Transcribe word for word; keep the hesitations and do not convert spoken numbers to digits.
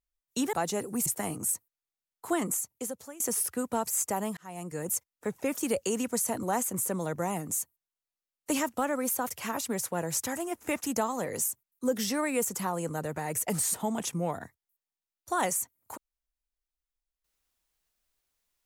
Even budget, we things. Quince is a place to scoop up stunning high-end goods for fifty to eighty percent less than similar brands. They have buttery soft cashmere sweaters starting at fifty dollars, luxurious Italian leather bags, and so much more. Plus,